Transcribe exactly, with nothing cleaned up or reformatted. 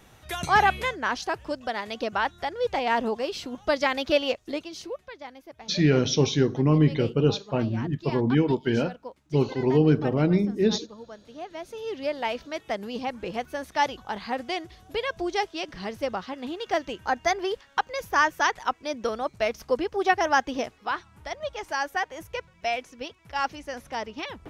और अपना नाश्ता खुद बनाने के बाद तन्वी तैयार हो गई शूट पर जाने के लिए, लेकिन शूट पर जाने से pehले socioeconómica para España y para la Unión Europea del corredor mediterráneo es बनती है, वैसे ही रियल लाइफ में तन्वी है बेहद संस्कारी और हर दिन बिना पूजा किए घर से बाहर नहीं निकलती। और तन्वी अपने साथ साथ अपने दोनों पेट्स को भी पूजा करवाती है। वाह, तन्वी के साथ साथ इसके पेट्स भी काफी संस्कारी हैं।